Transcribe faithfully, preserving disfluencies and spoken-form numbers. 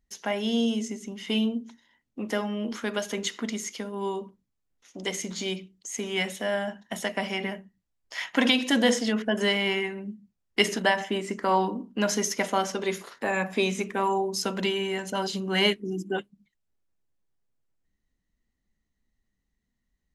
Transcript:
países, enfim. Então foi bastante por isso que eu decidi seguir essa, essa carreira. Por que que tu decidiu fazer, estudar física? Ou não sei se tu quer falar sobre a física ou sobre as aulas de inglês.